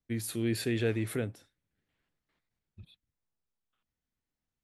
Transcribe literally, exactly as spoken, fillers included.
Isso, isso aí já é diferente.